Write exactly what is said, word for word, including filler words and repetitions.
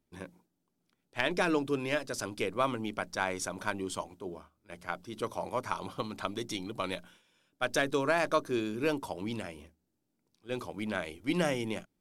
นะแผนการลงทุนนี้จะสังเกตว่ามันมีปัจจัยสำคัญอยู่สองตัวนะครับที่เจ้าของเขาถามว่ามันทำได้จริงหรือเปล่าเนี่ยปัจจัยตัวแรกก็คือเรื่องของวินัยเรื่องของวินัยวินัยเนี่ย